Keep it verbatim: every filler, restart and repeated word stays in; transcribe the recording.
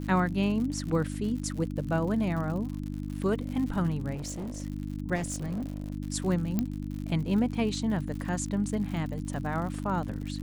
Our games were feats with the bow and arrow, foot and pony races, wrestling, swimming, and imitation of the customs and habits of our fathers.